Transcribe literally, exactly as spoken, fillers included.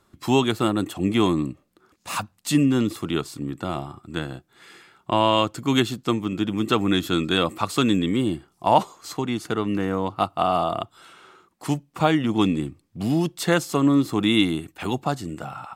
부엌에서 나는 정겨운 밥 짓는 소리였습니다. 네. 어, 듣고 계시던 분들이 문자 보내주셨는데요. 박선희 님이 어, 소리 새롭네요. 하하. 구팔육오 님 무채 써는 소리 배고파진다.